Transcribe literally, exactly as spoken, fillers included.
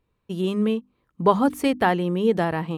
ین میں بہت سے تعلیمی ادارہ ہیں۔